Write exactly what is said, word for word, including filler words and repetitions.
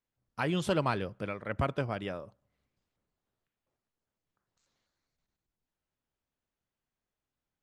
Hay un solo malo, pero el reparto es variado.